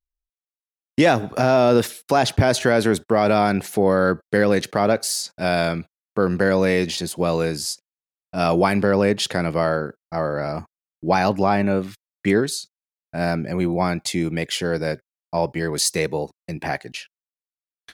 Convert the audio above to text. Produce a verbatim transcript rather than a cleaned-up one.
Yeah, uh, the flash pasteurizer was brought on for barrel aged products, um, bourbon barrel aged, as well as uh, wine barrel aged, kind of our our uh, wild line of beers. Um, and we wanted to make sure that all beer was stable in package.